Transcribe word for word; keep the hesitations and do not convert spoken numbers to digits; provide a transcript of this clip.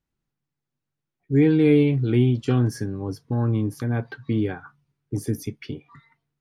Willie Lee Johnson was born in Senatobia, Mississippi.